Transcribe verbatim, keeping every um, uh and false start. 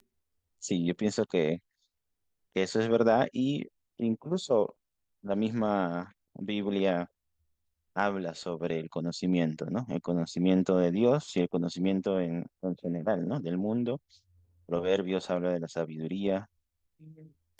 Sí, yo pienso que eso es verdad y incluso la misma Biblia habla sobre el conocimiento, ¿no? El conocimiento de Dios y el conocimiento en, en general, ¿no? Del mundo. Proverbios habla de la sabiduría.